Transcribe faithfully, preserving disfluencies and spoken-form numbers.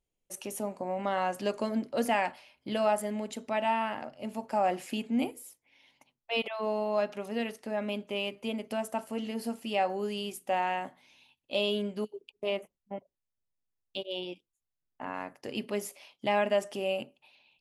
que son como más, lo con- o sea, lo hacen mucho para enfocado al fitness, pero hay profesores que obviamente tiene toda esta filosofía budista e hindú. Que es como- Exacto. Y pues la verdad es que